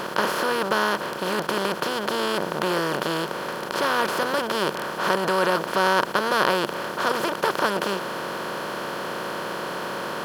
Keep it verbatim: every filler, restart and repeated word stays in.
ꯑꯁꯣꯏꯕ ꯌꯨꯇꯤꯂꯤꯇꯤꯒꯤ ꯕꯤꯜꯒꯤ ꯆꯥꯔꯖ ꯑꯃꯒꯤ ꯍꯟꯗꯣꯔꯛꯄ ꯑꯃ ꯑꯩ ꯍꯧꯖꯤꯛꯇ ꯐꯪꯈꯤ꯫